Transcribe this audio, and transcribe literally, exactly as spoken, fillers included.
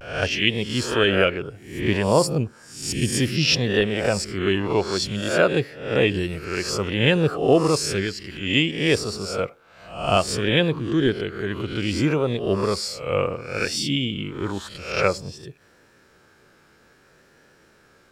очевидно, кислая ягода. Переносным, специфичный для американских боевиков восьмидесятых, а и для некоторых современных образ советских людей и СССР. А в современной культуре это карикатуризированный образ э, России и русских в частности.